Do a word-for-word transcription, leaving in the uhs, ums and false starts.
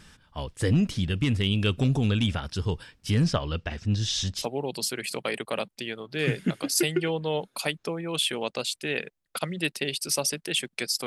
哦，整体的变成一个公共的立法之后，减少了百分之十几。サボろうとする人がいるからっていうので、なんか専用の回答用紙を渡して。紙で提出させて出欠取